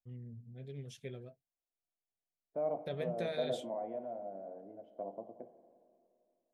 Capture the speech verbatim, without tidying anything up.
امم ما دي المشكلة بقى. تعرف طب انت آه، بلد ش... معينة ليها اشتراطات وكده؟